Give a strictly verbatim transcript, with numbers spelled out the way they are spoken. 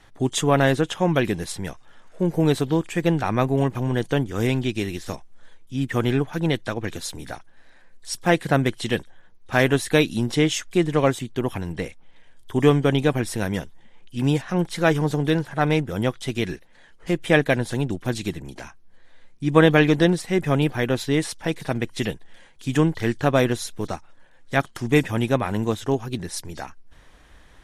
보츠와나에서 처음 발견됐으며 홍콩에서도 최근 남아공을 방문했던 여행객에게서 이 변이를 확인했다고 밝혔습니다. 스파이크 단백질은 바이러스가 인체에 쉽게 들어갈 수 있도록 하는데 돌연 변이가 발생하면 이미 항체가 형성된 사람의 면역체계를 회피할 가능성이 높아지게 됩니다. 이번에 발견된 새 변이 바이러스의 스파이크 단백질은 기존 델타 바이러스보다 약 두 배 변이가 많은 것으로 확인됐습니다.